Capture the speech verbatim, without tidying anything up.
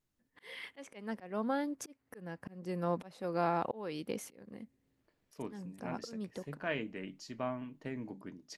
確かになんかロマンチックな感じの場所が多いですよね。そうですね。何なんかでしたっけ、世海とか。界で一番天国に近